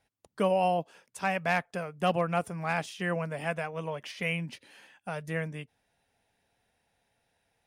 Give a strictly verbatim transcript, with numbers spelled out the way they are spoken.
go all tie it back to Double or Nothing last year when they had that little exchange uh, during the